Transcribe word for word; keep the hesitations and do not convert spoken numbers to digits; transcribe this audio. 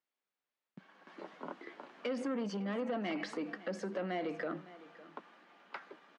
És originari de Mèxic, a Sud-amèrica.